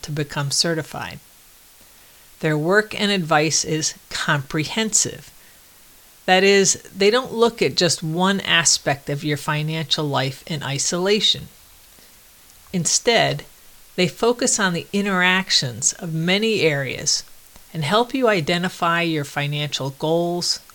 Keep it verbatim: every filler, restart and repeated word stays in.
to become certified. Their work and advice is comprehensive. That is, they don't look at just one aspect of your financial life in isolation. Instead, they focus on the interactions of many areas and help you identify your financial goals,